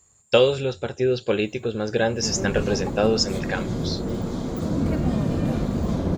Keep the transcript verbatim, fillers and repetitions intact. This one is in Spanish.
Todos los partidos políticos más grandes están representados en el campus.